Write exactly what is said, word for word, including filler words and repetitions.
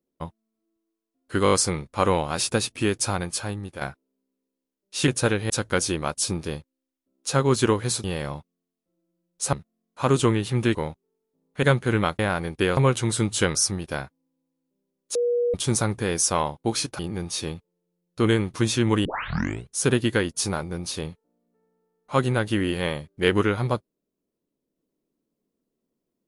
그것은 바로 아시다시피 해차하는 차입니다. 시해차를 해차까지 마친 뒤 차고지로 회순이에요. 삼. 하루 종일 힘들고 회간표를 막아야 하는데 삼월 중순쯤 씁니다. 멈춘 상태에서 혹시 다 있는지 또는 분실물이 쓰레기가 있진 않는지 확인하기 위해 내부를 한바퀴